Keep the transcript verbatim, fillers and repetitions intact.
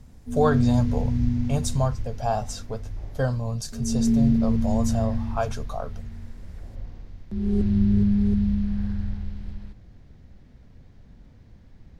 For example, ants mark their paths with pheromones consisting of volatile hydrocarbon.